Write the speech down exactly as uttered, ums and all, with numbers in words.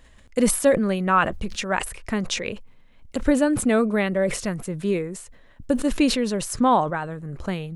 It is certainly not a picturesque country. It presents no grand or extensive views, but the features are small rather than plain.